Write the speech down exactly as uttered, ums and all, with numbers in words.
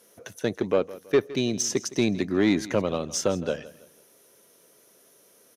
to think about fifteen, sixteen degrees coming on Sunday.